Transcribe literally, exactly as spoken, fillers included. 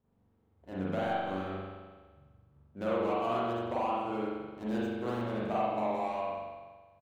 in the bathroom. No unresponsive, and this bringing about my